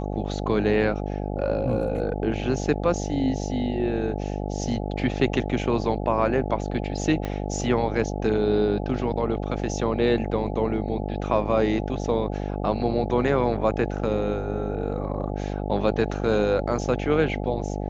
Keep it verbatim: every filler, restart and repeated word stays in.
parcours scolaire. Ok. Euh, je ne sais pas si, si, euh, si tu fais quelque chose en parallèle parce que tu sais, si on reste euh, toujours dans le professionnel, dans, dans le monde du travail et tout ça, à un moment donné, on va être, euh, on va être euh, insaturé, je pense.